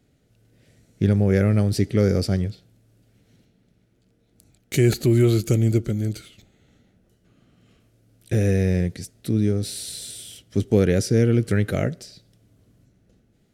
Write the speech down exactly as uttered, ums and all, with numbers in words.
Y lo movieron a un ciclo de dos años. ¿Qué estudios están independientes? Eh, ¿Qué estudios? Pues podría ser Electronic Arts.